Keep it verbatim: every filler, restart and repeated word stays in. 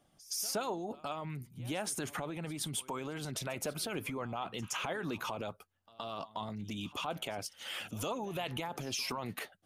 So, um, yes, there's probably going to be some spoilers in tonight's episode if you are not entirely caught up uh, on the podcast, though that gap has shrunk